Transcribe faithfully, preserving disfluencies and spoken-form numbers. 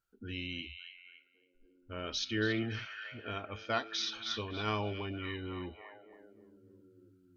the uh, steering uh, effects. So now when you